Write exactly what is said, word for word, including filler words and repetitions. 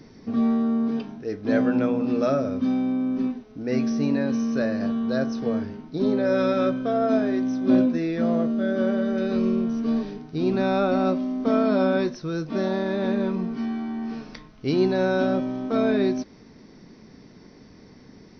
They've never known love. Makes Ina sad. That's why Ina fights with the orphans. Ina fights with them. Ina fights.